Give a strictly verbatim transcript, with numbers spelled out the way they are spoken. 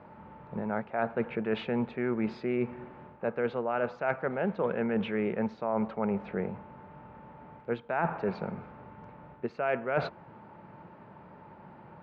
And in our Catholic tradition, too, we see that there's a lot of sacramental imagery in Psalm twenty-three. There's baptism. Beside rest